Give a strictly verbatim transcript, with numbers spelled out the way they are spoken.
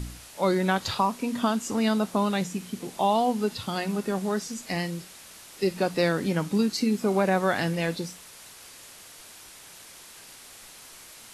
or you're not talking constantly on the phone. I see people all the time with their horses, and they've got their, you know, Bluetooth or whatever, and they're just